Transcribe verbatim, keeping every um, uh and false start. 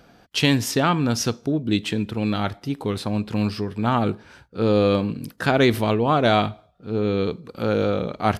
ce înseamnă să publici într-un articol sau într-un jurnal, care e valoarea